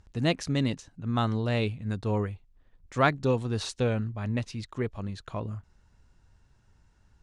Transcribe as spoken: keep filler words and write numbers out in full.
The next minute the man lay in the dory, dragged over the stern by Nettie's grip on his collar.